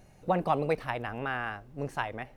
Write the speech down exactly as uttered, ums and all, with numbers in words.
วันก่อนมึงไปถ่ายหนังมามึงใส่ไหม